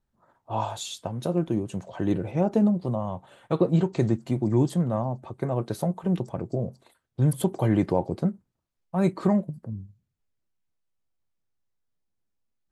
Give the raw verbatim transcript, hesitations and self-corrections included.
아, 씨, 남자들도 요즘 관리를 해야 되는구나. 약간 이렇게 느끼고 요즘 나 밖에 나갈 때 선크림도 바르고 눈썹 관리도 하거든? 아니, 그런 거, 음.